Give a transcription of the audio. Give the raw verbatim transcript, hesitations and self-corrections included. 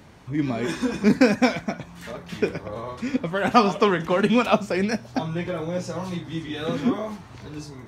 We might. Fuck you, bro. I forgot I was still recording when I was saying that. I'm thinking of Winston. I don't need B B Ls, bro. I just